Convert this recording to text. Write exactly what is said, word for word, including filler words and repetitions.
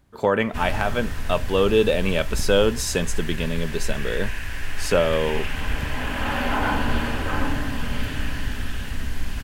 recording, I haven't uploaded any episodes since the beginning of December. So